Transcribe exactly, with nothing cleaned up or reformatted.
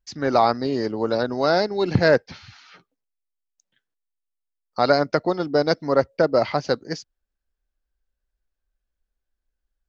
اسم العميل والعنوان والهاتف، على أن تكون البيانات مرتبة حسب اسم